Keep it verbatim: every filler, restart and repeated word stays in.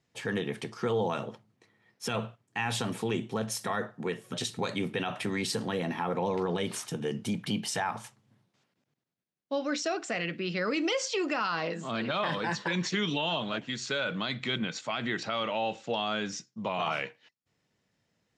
alternative to krill oil. So, Ashlyn, Philippe, let's start with just what you've been up to recently and how it all relates to the deep, deep South. Well, we're so excited to be here. We missed you guys. I know. It's been too long, like you said. My goodness, five years, how it all flies by.